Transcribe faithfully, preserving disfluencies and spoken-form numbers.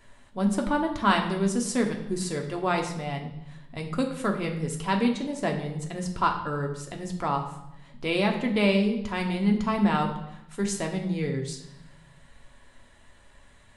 Once upon a time there was a servant who served a wise man, and cooked for him his cabbage and his onions and his pot herbs and his broth, day after day, time in and time out, for seven years.